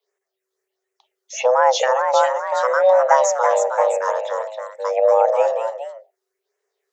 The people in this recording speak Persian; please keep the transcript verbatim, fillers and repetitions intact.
شما اشاره کن هممون دست کنیم براتون. مگه مردیم؟